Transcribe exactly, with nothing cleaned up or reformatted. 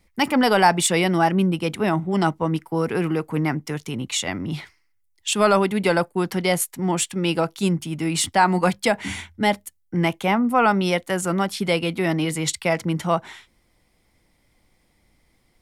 Nekem legalábbis a január mindig egy olyan hónap, amikor örülök, hogy nem történik semmi. S valahogy úgy alakult, hogy ezt most még a kinti idő is támogatja, mert nekem valamiért ez a nagy hideg egy olyan érzést kelt, mintha